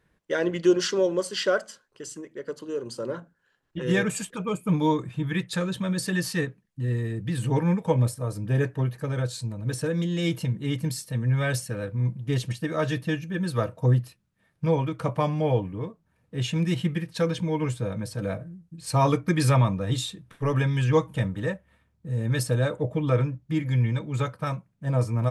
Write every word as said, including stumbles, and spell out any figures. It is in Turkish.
Yani bir dönüşüm olması şart. Kesinlikle katılıyorum sana. Bir Ee, diğer husus da dostum bu hibrit çalışma meselesi e, bir zorunluluk olması lazım devlet politikaları açısından da. Mesela milli eğitim, eğitim sistemi, üniversiteler. M- Geçmişte bir acı tecrübemiz var. Covid ne oldu? Kapanma oldu. E şimdi hibrit çalışma olursa mesela sağlıklı bir zamanda hiç problemimiz yokken bile e, mesela okulların bir günlüğüne uzaktan en azından